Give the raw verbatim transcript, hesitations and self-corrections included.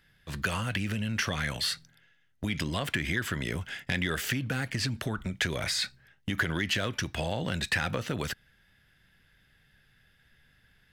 of God even in trials. We'd love to hear from you, and your feedback is important to us. You can reach out to Paul and Tabitha with